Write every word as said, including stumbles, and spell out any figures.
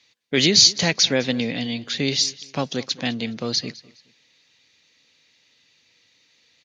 Reduced tax revenue and increased public spending both exist.